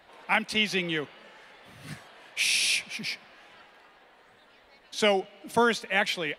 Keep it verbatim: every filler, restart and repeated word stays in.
I'm teasing you. Shh, shh, shh. So first, actually,